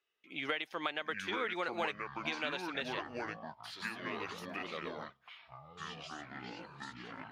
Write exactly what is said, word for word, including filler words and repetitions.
You ready for my number two, or do you want to, want to give another submission? Want to, want to, want to do another one.